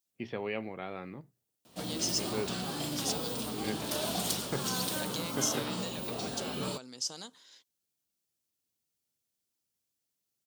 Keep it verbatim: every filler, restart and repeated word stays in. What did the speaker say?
y cebolla morada, ¿no? Oye, sí se Entonces, escucha, sí se escucha muy rico. Aquí se vende lo que es choclo parmesana